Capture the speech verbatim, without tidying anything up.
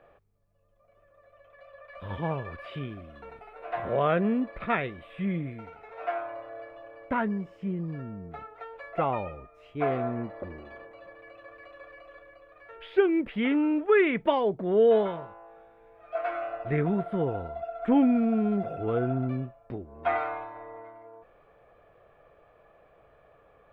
浩气还太虚，丹心照千古。生平未报国，留作忠魂补。